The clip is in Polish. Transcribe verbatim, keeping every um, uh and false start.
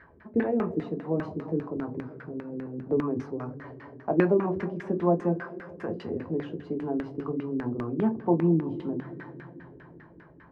opierający się właśnie tylko na tych e, domysłach. A wiadomo, w takich sytuacjach chcecie jak najszybciej znaleźć tego winnego. Jak powinniśmy